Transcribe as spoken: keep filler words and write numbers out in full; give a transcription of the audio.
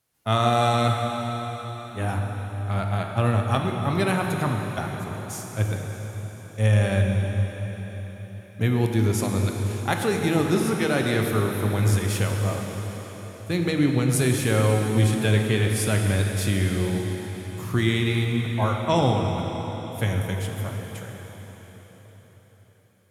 Uh, yeah, I I I don't know. I'm I'm gonna have to come back for this, I think, and maybe we'll do this on the. Actually, you know, this is a good idea for for Wednesday's show. Uh, I think maybe Wednesday's show we should dedicate a segment to creating our own fan fiction Friday train.